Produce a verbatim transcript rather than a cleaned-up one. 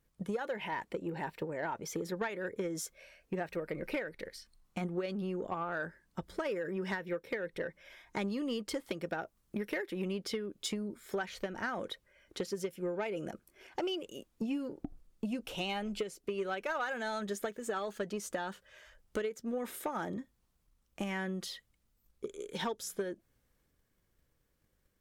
the other hat that you have to wear, obviously, as a writer, is you have to work on your characters. And when you are a player, you have your character, and you need to think about your character. You need to to flesh them out, just as if you were writing them. I mean, you you can just be like, oh, I don't know, I'm just like this elf, I do stuff, but it's more fun, and it helps the